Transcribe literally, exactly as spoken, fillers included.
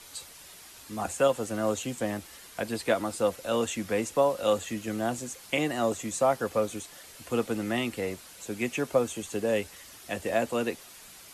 myself as an L S U fan, I just got myself L S U baseball, L S U gymnastics, and L S U soccer posters to put up in the man cave. So get your posters today at the Athletic